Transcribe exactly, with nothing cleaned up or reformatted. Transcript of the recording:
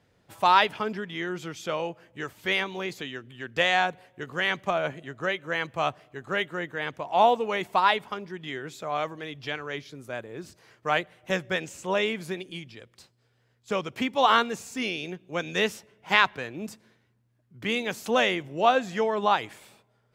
five hundred years or so, your family, so your, your dad, your grandpa, your great-grandpa, your great-great-grandpa, all the way five hundred years, so however many generations that is, right, have been slaves in Egypt. So the people on the scene when this happened, being a slave was your life.